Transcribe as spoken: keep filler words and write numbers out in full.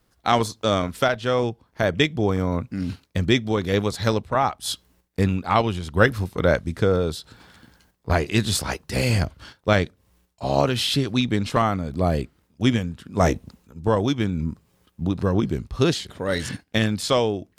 I was um, Fat Joe had Big Boy on, mm. and Big Boy gave us hella props, and I was just grateful for that because, like, it's just like, damn, like all the shit we've been trying to like, we've been like, bro, we've been, we, bro, we've been pushing crazy, and so